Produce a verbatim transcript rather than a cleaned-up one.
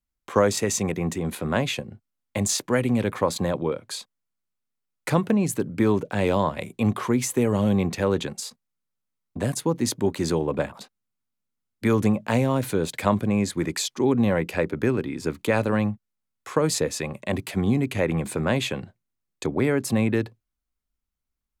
processing it into information, and spreading it across networks. Companies that build A I increase their own intelligence. That's what this book is all about. Building A I-first companies with extraordinary capabilities of gathering, processing, and communicating information to where it's needed,